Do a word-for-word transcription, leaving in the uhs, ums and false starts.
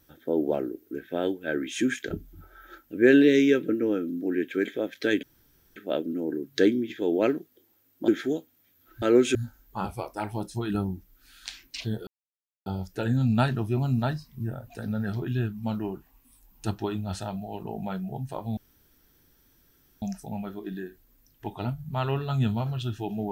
a whau alu, le whau Harry Schuster. A vea lea ia wano e mo le tuel whawhitai, whau no lo taimi whau alu, mai fua. Alo se. Pa whaatal whatu i lau. Taina nai, lo vionga nai, ia taina ne hoi le malo tapo inga sa mo lo mai mo, whau whonga mai fo i le pokala. Malo lang ia mama se fo mo